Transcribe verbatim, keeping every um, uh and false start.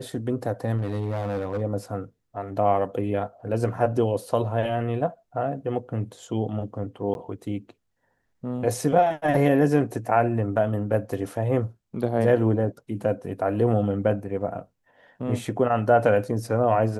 ماشي، البنت هتعمل ايه يعني؟ لو هي مثلا عندها عربية لازم حد يوصلها يعني؟ لا عادي، ممكن تسوق، ممكن تروح وتيجي. مم. بس بقى هي لازم تتعلم بقى من بدري، فاهم؟ ده زي حقيقة. الولاد كده يتعلموا من بدري بقى. مم. مش يكون عندها ثلاثين سنة وعايزة